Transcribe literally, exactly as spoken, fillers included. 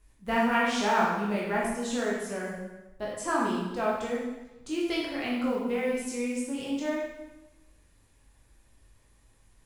Then I shall, you may rest assured, sir. But tell me, doctor, do you think her ankle very seriously injured?